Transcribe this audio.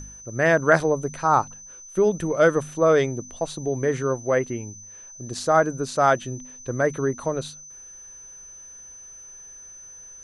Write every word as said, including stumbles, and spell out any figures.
The mad rattle of the cart filled to overflowing the possible measure of waiting, and decided the sergeant to make a reconnaissance.